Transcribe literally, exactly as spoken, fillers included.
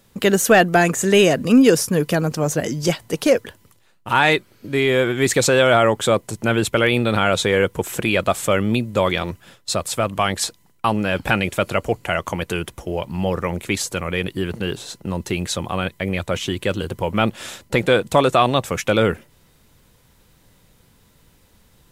Eller Swedbanks ledning just nu kan inte vara så där jättekul. Nej, det är, vi ska säga det här också att när vi spelar in den här så är det på fredag förmiddagen, så att Swedbanks penningtvättrapport här har kommit ut på morgonkvisten och det är givetvis någonting som Agneta har kikat lite på. Men tänkte ta lite annat först, eller hur?